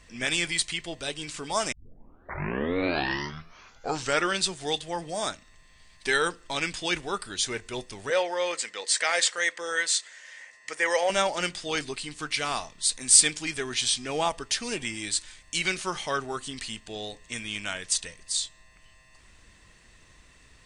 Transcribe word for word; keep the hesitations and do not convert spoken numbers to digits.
Many of these people begging for money are veterans of World War One. They're unemployed workers who had built the railroads and built skyscrapers, but they were all now unemployed looking for jobs, and simply there was just no opportunities even for hardworking people in the United States.